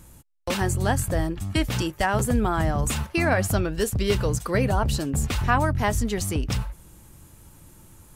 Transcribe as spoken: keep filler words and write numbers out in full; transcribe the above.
Has less than fifty thousand miles. Here are some of this vehicle's great options: power passenger seat,